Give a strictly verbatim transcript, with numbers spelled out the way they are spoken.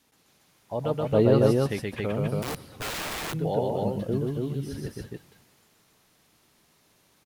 Other players take turns to the ball until he is hit.